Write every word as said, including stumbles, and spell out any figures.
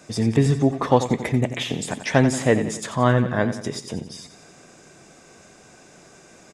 There's invisible cosmic connections that transcends time and distance.